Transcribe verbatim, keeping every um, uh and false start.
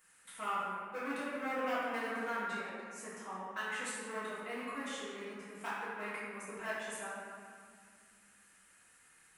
Father, but we don't know about the lay of the land yet, said Tom, anxious to ward off any question leading to the fact that Wakem was the purchaser.